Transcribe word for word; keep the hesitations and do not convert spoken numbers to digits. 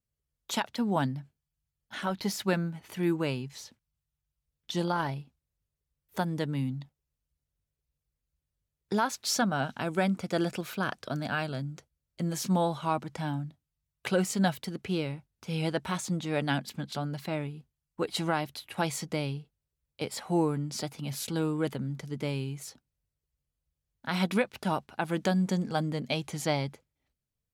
Chapter one. How to Swim Through Waves. July. Thunder Moon. Last summer I rented a little flat on the island, in the small harbour town, close enough to the pier to hear the passenger announcements on the ferry, which arrived twice a day, its horn setting a slow rhythm to the days. I had ripped up a redundant London A to Z,